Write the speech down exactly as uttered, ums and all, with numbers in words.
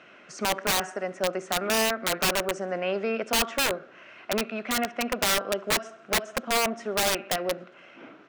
smoke lasted until December. My brother was in the Navy. It's all true. And you, you kind of think about, like, what's what's the poem to write that would